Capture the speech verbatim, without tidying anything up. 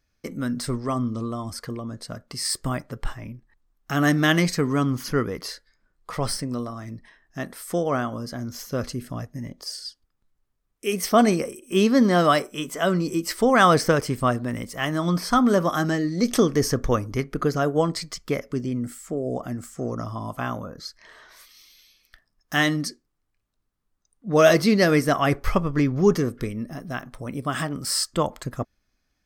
commitment to run the last kilometre despite the pain. And I managed to run through it, crossing the line at four hours and thirty-five minutes. It's funny, even though I, it's only it's four hours thirty-five minutes, and on some level I'm a little disappointed because I wanted to get within four and four and a half hours. And what I do know is that I probably would have been at that point if I hadn't stopped a couple